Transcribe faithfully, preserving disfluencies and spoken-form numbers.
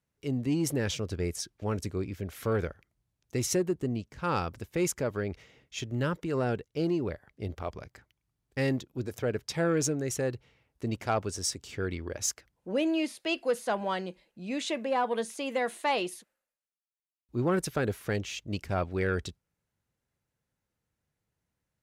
in these national debates, wanted to go even further. They said that the niqab, the face covering, should not be allowed anywhere in public. And with the threat of terrorism, they said, the niqab was a security risk. When you speak with someone, you should be able to see their face. We wanted to find a French niqab wearer to